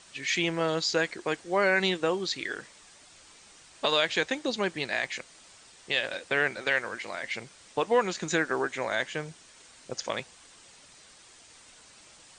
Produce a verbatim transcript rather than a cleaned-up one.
Tsushima, Sekiro, like, why are any of those here? Although, actually, I think those might be in action. Yeah, they're in, they're in original action. Bloodborne is considered original action. That's funny.